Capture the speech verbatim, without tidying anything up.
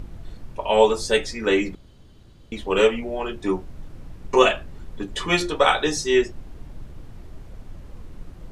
for all the sexy ladies, whatever you want to do. But the twist about this is